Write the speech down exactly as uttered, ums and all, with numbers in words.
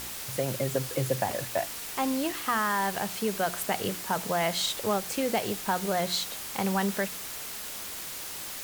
is a, is a better fit. And you have a few books that you've published, well, two that you've published, and one for